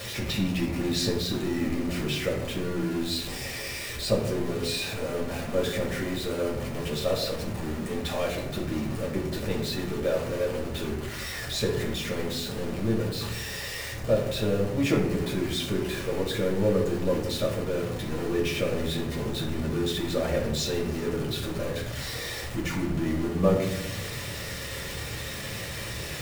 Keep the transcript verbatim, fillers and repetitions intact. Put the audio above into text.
Strategic necessity, infrastructure is something that um, most countries, uh, not just us, I think we're entitled to be a bit defensive about that and to set constraints and limits. But uh, we shouldn't get too spooked by what's going on. A lot of the stuff about you know, alleged Chinese influence at universities, I haven't seen the evidence for that, which would be remote